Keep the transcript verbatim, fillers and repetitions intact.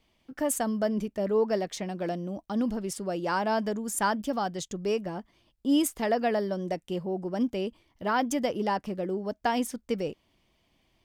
ಶಾಖ-ಸಂಬಂಧಿತ ರೋಗಲಕ್ಷಣಗಳನ್ನು ಅನುಭವಿಸುವ ಯಾರಾದರೂ ಸಾಧ್ಯವಾದಷ್ಟು ಬೇಗ ಈ ಸ್ಥಳಗಳಲ್ಲೊಂದಕ್ಕೆ ಹೋಗುವಂತೆ ರಾಜ್ಯದ ಇಲಾಖೆಗಳು ಒತ್ತಾಯಿಸುತ್ತಿವೆ.